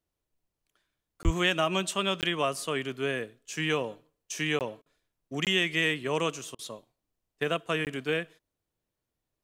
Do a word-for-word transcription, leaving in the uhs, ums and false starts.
그 후에 남은 처녀들이 와서 이르되 주여 주여 우리에게 열어주소서. 대답하여 이르되